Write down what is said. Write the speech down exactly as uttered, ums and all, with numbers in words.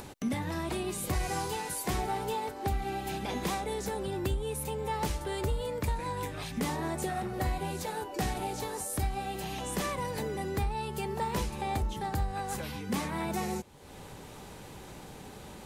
너를 사랑해 사랑해 왜 난 하루 종일 네 생각뿐인 걸 너 좀 말해줘 말해줘 say 사랑한다 내게 말해줘 나랑